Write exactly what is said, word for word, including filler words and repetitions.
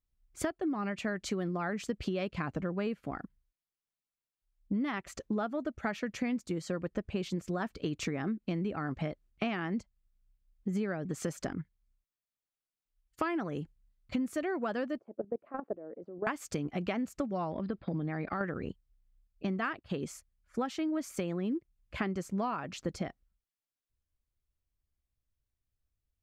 Set the monitor to enlarge the P A catheter waveform. Next, level the pressure transducer with the patient's left atrium in the armpit and zero the system. Finally, consider whether the tip of the catheter is resting against the wall of the pulmonary artery. In that case, flushing with saline can dislodge the tip.